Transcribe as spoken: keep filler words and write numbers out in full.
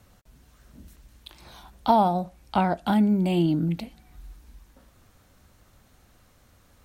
All are unnamed.